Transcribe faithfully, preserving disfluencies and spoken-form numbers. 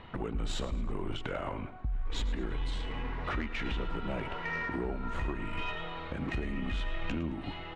When the sun goes down, spirits, creatures of the night roam free, and things do